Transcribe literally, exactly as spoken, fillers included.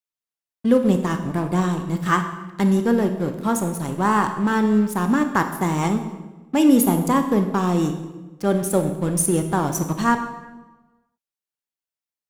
ลูกในตาของเราได้นะคะอันนี้ก็เลยเกิดข้อสงสัยว่ามันสามารถตัดแสงไม่มีแสงจ้าเกินไปจนส่งผลเสียต่อสุขภาพ